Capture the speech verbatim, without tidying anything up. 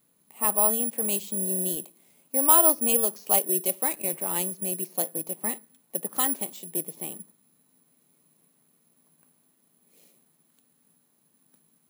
have all the information you need. Your models may look slightly different, your drawings may be slightly different, but the content should be the same.